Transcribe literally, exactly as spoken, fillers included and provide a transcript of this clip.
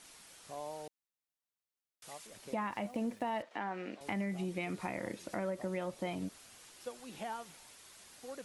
call coffee? I yeah, I think that um, energy vampires are like a real thing. So we have